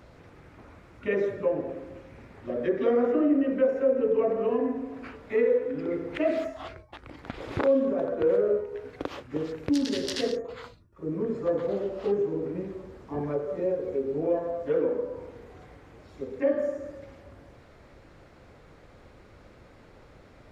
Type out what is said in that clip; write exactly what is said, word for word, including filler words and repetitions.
Qu'est-ce donc? La Déclaration universelle des droits de l'homme est le texte fondateur de tous les textes que nous avons aujourd'hui en matière de droits de l'homme. Ce texte